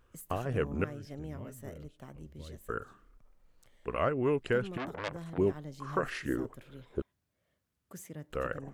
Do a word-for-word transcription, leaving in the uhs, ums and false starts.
استخدموا معي جميع وسائل التعذيب الجسدي. But I will cast you off, will crush you. كسرت قدم